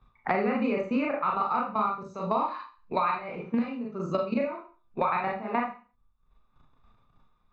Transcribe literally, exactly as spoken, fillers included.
الذي يسير على أربعة في الصباح وعلى اثنين في الظهيرة وعلى ثلاث